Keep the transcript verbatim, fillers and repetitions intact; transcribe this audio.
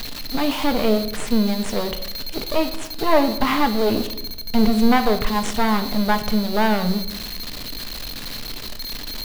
My head aches, he answered. It aches very badly. And his mother passed on and left him alone.